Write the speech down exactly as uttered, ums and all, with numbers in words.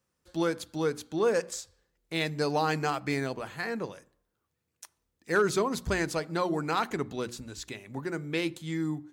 blitz, blitz, blitz, and the line not being able to handle it. Arizona's plan is like, no, we're not going to blitz in this game. We're going to make you